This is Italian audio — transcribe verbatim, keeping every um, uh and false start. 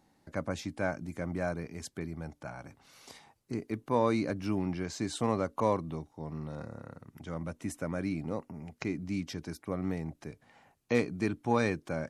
la capacità di cambiare e sperimentare. E, e poi aggiunge: se sono d'accordo con uh, Giovan Battista Marino, che dice testualmente: è del poeta